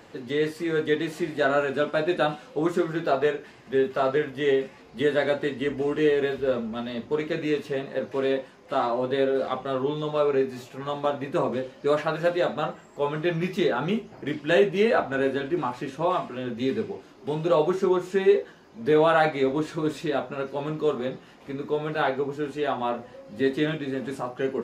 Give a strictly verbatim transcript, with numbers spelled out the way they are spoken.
JSC ও জেডিসির যারা result পাইতে চান অবশ্যই অবশ্যই তাদের তাদের যে যে জায়গাতে যে বোর্ডে মানে পরীক্ষা দিয়েছেন এরপরে তা ওদের আপনার রোল নম্বর রেজিস্টার নাম্বার দিতে হবে। দেওয়ার সাথে সাথে আপনার কমেন্টের নিচে আমি রিপ্লাই দিয়ে আপনার রেজাল্টটি মার্কশিট সহ আপনারা দিয়ে দেবো। বন্ধুরা অবশ্যই অবশ্যই দেওয়ার আগে অবশ্যই অবশ্যই আপনারা কমেন্ট করবেন, কিন্তু কমেন্টের আগে অবশ্যই অবশ্যই আমার যে চ্যানেলটি চ্যানেলটি সাবস্ক্রাইব করবেন।